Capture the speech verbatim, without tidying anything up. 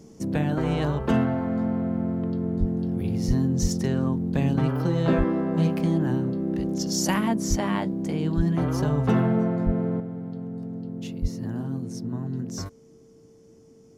It's barely open. Reason's still barely clear. Waking up, it's a sad, sad day when it's over. Chasing all those moments